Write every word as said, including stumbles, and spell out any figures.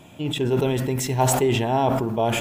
Exatamente, tem que se rastejar por baixo